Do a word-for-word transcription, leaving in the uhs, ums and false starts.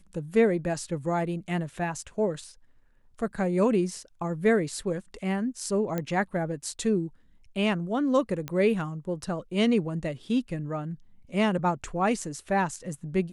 the very best of riding and a fast horse, for coyotes are very swift, and so are jackrabbits too, and one look at a greyhound will tell anyone that he can run, and about twice as fast as the big